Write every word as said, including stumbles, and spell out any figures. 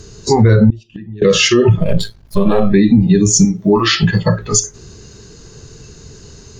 und werden nicht wegen ihrer Schönheit, sondern wegen ihres symbolischen Charakters.